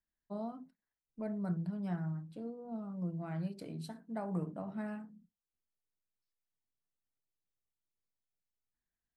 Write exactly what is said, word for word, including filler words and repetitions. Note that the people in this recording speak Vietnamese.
Ủa, bên mình thôi nhà chứ ờ, người ngoài như chị chắc đâu được đâu ha.